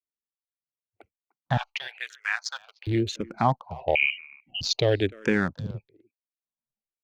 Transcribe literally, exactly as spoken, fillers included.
After his massive abuse of alcohol, he started therapy.